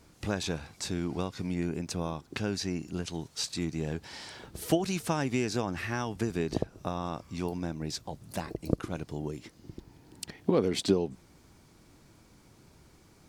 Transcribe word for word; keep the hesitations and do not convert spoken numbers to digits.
Pleasure to welcome you into our cosy little studio. forty-five years on, how vivid are your memories of that incredible week? Well, they're still